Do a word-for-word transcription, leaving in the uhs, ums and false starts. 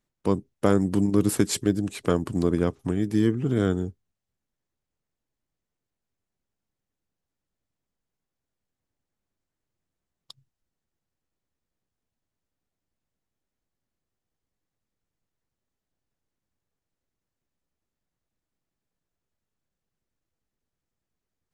Ba- Ben bunları seçmedim ki, ben bunları yapmayı diyebilir yani.